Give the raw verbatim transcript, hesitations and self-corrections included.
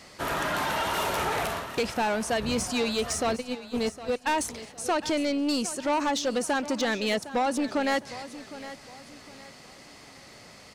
یک فرانسوی سی و یک ساله ونزوئلا اصل ساکن نیس راهش را به سمت جمعیت باز می کند